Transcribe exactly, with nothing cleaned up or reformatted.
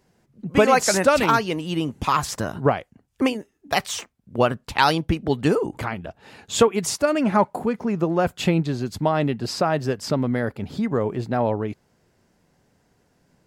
But like it's an stunning. Italian eating pasta. Right. I mean, that's what Italian people do. Kinda. So it's stunning how quickly the left changes its mind and decides that some American hero is now a racist.